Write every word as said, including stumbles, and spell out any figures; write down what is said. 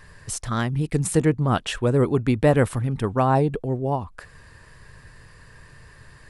This time he considered much whether it would be better for him to ride or walk.